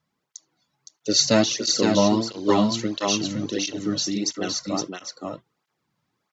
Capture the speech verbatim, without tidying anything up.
The statue is a long, bronze rendition of the university's mascot.